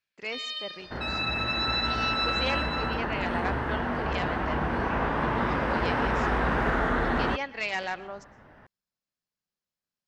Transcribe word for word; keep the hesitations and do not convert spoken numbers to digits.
tres perritos. Y pues ella los quería regalar, no los quería vender. Oye, eso. Querían regalarlos